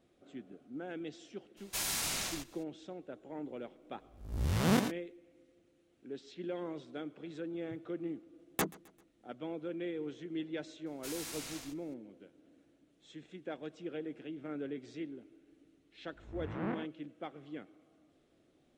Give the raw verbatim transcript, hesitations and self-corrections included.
Même et surtout qu'ils consentent à prendre leur pas. Mais le silence d'un prisonnier inconnu, abandonné aux humiliations à l'autre bout du monde, suffit à retirer l'écrivain de l'exil, chaque fois du moins qu'il parvient